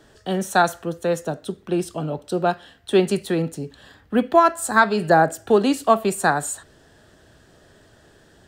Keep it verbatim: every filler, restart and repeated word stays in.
End SARS protest that took place on October twenty twenty. Reports have it that police officers